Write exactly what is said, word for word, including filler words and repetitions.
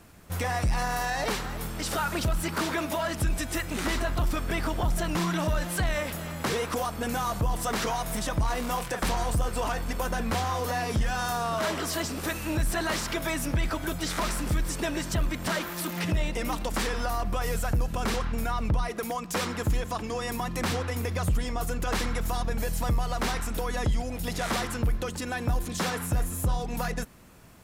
Geil, ey. Ich frag mich, was die Kugeln wollt. Sind die Titten filtert, doch für Beko braucht's ein Nudelholz, ey. Beko hat ne Narbe auf seinem Kopf, ich hab einen auf der Faust, also halt lieber dein Maul, ey, yo. Angriffsflächen finden ist ja leicht gewesen, Beko blutig wachsen, fühlt sich nämlich an wie Teig zu kneten. Ihr macht auf Killer, aber ihr seid nur paar Noten, haben beide Monte im Gefehlfach, nur ihr meint den Pudding, Digga, Streamer sind halt in Gefahr, wenn wir zweimal am Mic sind, euer jugendlicher Leichtsinn bringt euch in einen Haufen Scheiß, es ist Augenweide.